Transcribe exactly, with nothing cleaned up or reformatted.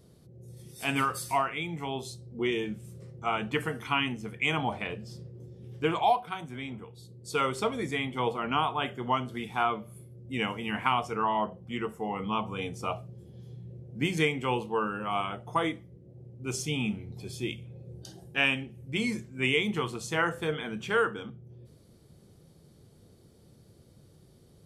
And there are angels with uh, different kinds of animal heads. There's all kinds of angels. So some of these angels are not like the ones we have, you know, in your house that are all beautiful and lovely and stuff. These angels were uh, quite the scene to see. And these, the angels, the seraphim and the cherubim,